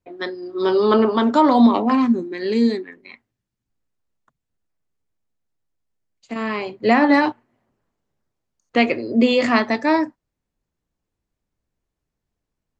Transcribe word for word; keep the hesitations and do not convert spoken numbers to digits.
มันมันมันมันก็ล้มเพราะว่าถนนมันลื่นอ่ะเนี่ยใช่แล้วแล้วแต่ก็ดีค่ะแต่ก็